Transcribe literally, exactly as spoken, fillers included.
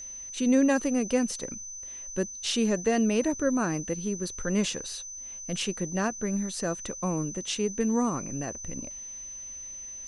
She knew nothing against him, but she had then made up her mind that he was pernicious, and she could not bring herself to own that she had been wrong in that opinion.